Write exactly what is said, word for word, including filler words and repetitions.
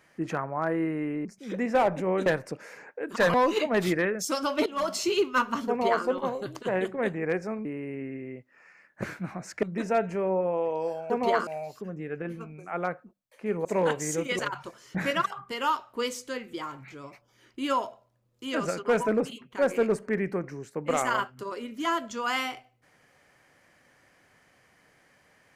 diciamo, hai il disagio terzo, cioè, no, come dire, sono veloci ma vanno sono, piano. Sono, cioè, come dire, sono di, no, il disagio, sono, come dire, del, alla chirurgia, trovi, sì, trovi. Esatto, però, però questo è il viaggio. Io, io esatto, sono questo, è lo, questo che... è lo spirito giusto, bravo. Esatto, il viaggio è